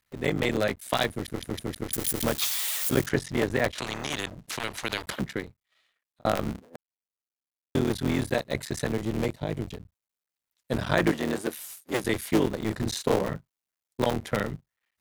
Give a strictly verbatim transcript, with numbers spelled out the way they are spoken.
they made like five or as much electricity as they actually needed for, for their country. Um, is we use that excess energy to make hydrogen. And hydrogen is a, is a fuel that you can store long term.